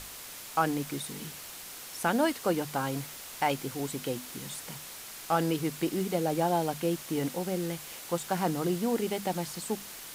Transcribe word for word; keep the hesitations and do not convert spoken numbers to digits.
Anni kysyi. Sanoitko jotain? Äiti huusi keittiöstä. Anni hyppi yhdellä jalalla keittiön ovelle, koska hän oli juuri vetämässä suppua.